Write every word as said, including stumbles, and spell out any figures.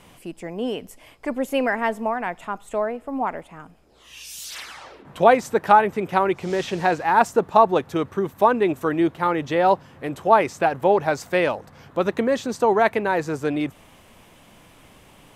future needs. Cooper Seamer has more in our top story from Watertown. Twice the Cottington County Commission has asked the public to approve funding for a new county jail, and twice that vote has failed. But the commission still recognizes the need